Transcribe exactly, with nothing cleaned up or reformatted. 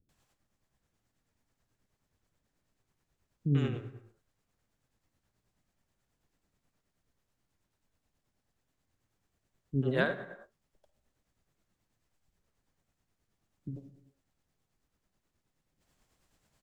Mm, Mm, ya. ¿ya?